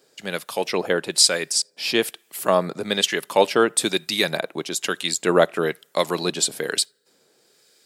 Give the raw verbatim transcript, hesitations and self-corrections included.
of cultural heritage sites shift from the Ministry of Culture to the Diyanet, which is Turkey's Directorate of Religious Affairs.